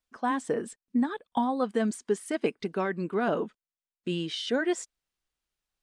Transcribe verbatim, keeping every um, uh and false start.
classes, not all of them specific to Garden Grove. Be sure to